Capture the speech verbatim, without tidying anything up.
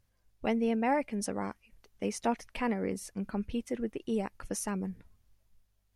When the Americans arrived, they started canneries and competed with the Eyak for salmon.